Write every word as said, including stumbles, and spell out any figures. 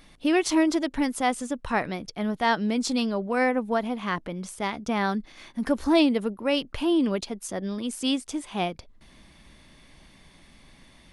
He returned to the princess's apartment, and without mentioning a word of what had happened, sat down and complained of a great pain which had suddenly seized his head.